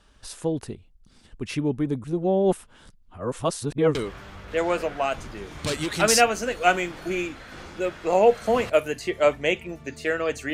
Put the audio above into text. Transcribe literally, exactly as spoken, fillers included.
It's faulty. But she will be the dwarf. Her fuss is here. There was a lot to do. But you can I mean, that was the thing. I mean, we... The, the whole point of the of making the Tyranoids